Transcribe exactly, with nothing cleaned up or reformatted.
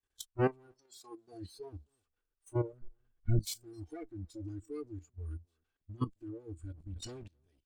Swear this on thyself, for hadst thou hearkened to thy father's word, not thereof had betided thee.